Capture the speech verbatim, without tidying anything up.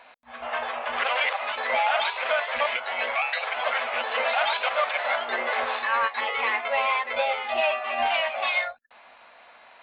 I can't grab this cake.